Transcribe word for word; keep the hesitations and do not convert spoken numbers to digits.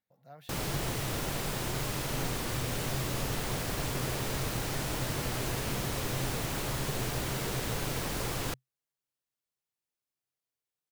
Thou shalt